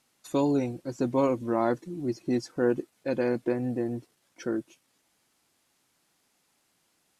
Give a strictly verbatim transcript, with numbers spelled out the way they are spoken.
Falling as the boy arrived with his herd at an abandoned church.